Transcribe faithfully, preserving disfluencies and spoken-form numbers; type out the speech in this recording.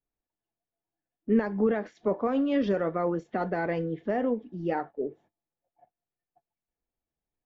Na górach spokojnie żerowały stada reniferów i jaków.